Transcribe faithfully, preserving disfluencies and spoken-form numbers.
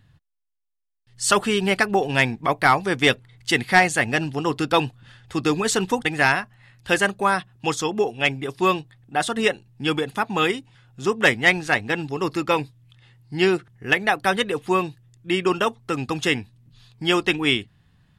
Sau khi nghe các bộ ngành báo cáo về việc triển khai giải ngân vốn đầu tư công, Thủ tướng Nguyễn Xuân Phúc đánh giá, thời gian qua, một số bộ ngành địa phương đã xuất hiện nhiều biện pháp mới giúp đẩy nhanh giải ngân vốn đầu tư công, như lãnh đạo cao nhất địa phương đi đôn đốc từng công trình, nhiều tỉnh ủy,